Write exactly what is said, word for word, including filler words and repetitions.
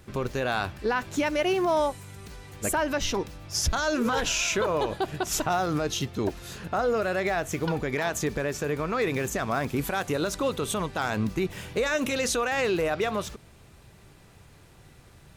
porterà? La chiameremo la... Salva Show. Salva Show. Salvaci tu. Allora ragazzi, comunque grazie per essere con noi. Ringraziamo anche i frati all'ascolto, sono tanti, e anche le sorelle. Abbiamo